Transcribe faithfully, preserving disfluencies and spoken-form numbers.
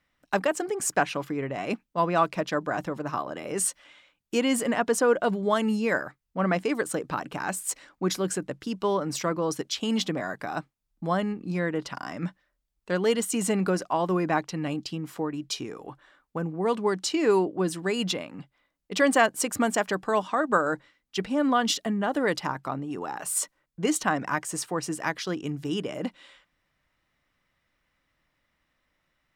I've got something special for you today while we all catch our breath over the holidays. It is an episode of One Year, one of my favorite Slate podcasts, which looks at the people and struggles that changed America one year at a time. Their latest season goes all the way back to nineteen forty-two, when World War Two was raging. It turns out six months after Pearl Harbor, Japan launched another attack on the U S. This time, Axis forces actually invaded.